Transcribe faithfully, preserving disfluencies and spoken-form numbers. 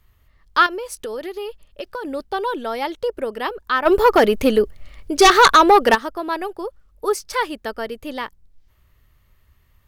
ଆମେ ଷ୍ଟୋରରେ ଏକ ନୂତନ ଲୟାଲ୍ଟି ପ୍ରୋଗ୍ରାମ ଆରମ୍ଭ କରିଥିଲୁ, ଯାହା ଆମ ଗ୍ରାହକମାନଙ୍କୁ ଉତ୍ସାହିତ କରିଥିଲା।